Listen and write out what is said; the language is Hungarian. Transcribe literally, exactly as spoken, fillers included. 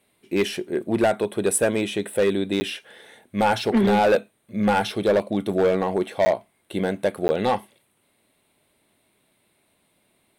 És úgy látod, hogy a személyiségfejlődés másoknál uh-huh. máshogy alakult volna, hogyha kimentek volna?